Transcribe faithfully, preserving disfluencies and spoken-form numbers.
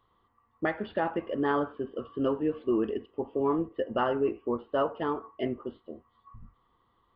Microscopic analysis of synovial fluid is performed to evaluate for cell count and crystals.